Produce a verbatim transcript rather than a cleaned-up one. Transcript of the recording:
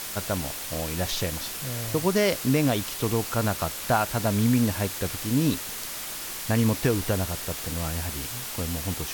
方もいらっしゃいます。そこで目が行き届かなかった、ただ耳に入った時に何も手を打たなかったっていうのは、やはりこれもう本当